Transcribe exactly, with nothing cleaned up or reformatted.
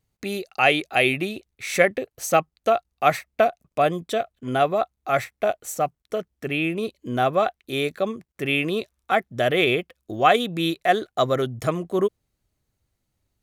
P I ID षट् सप्त अष्ट पञ्च नव अष्ट सप्त त्रीणि नव एकं त्रीणि at the rate Y B L अवरुद्धं कुरु।